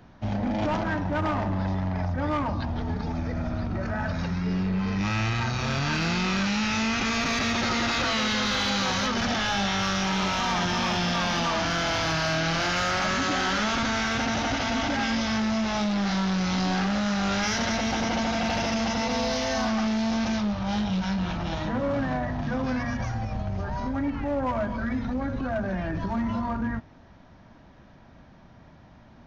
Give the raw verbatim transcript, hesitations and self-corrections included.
Keep going, come on, come on. Get out. twenty-four, three four seven, twenty-four, three